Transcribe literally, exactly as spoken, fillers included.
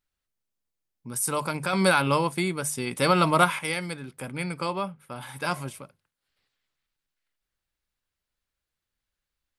بس لو كان كمل على اللي هو فيه، بس تقريبا لما راح يعمل الكارنيه نقابة فاتقفش بقى.